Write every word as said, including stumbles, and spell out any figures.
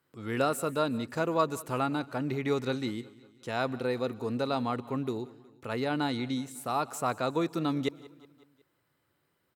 ವಿಳಾಸದ ನಿಖರ್ವಾದ್ ಸ್ಥಳನ ಕಂಡ್ಹಿಡ್ಯೋದ್ರಲ್ಲಿ cab driver ಗೊಂದಲ ಮಾಡ್ಕೊಂಡು ಪ್ರಯಾಣ ಇಡೀ ಸಾಕ್ ಸಾಕಾಗೋಯ್ತು ನಮ್ಗೆ.